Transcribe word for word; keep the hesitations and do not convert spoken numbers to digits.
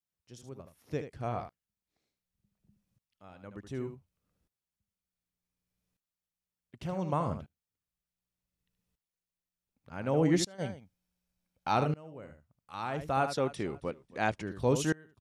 just with a thick cock. Uh, number two, Kellen Mond. I know what you're saying. Out of nowhere. I thought so too, but after closer